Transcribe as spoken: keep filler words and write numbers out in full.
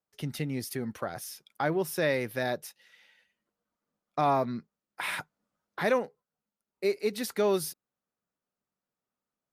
continues to impress. I will say that um, I don't, it, it just goes,